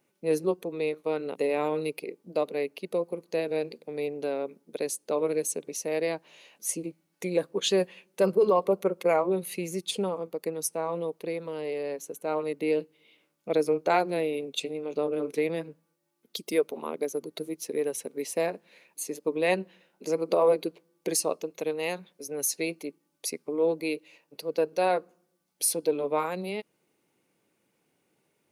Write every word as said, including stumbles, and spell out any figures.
je zelo pomemben dejavnik dobra ekipa okrog tebe, to pomeni, da brez dobrega serviserja si ti lahko še tam notri pripravljen fizično, ampak enostavno oprema je sestavni del rezultata in če nimaš dobre opreme, ki ti jo pomaga zagotoviti seveda serviser, si izgubljen. Zagotovo je tudi prisoten trener z nasveti, psihologi, tako da da sodelovanje